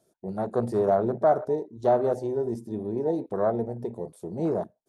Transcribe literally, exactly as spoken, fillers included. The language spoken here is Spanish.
una considerable parte ya había sido distribuida y probablemente consumida.